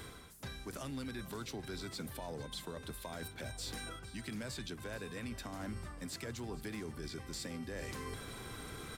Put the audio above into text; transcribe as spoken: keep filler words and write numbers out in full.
With unlimited virtual visits and follow-ups for up to five pets, you can message a vet at any time and schedule a video visit the same day.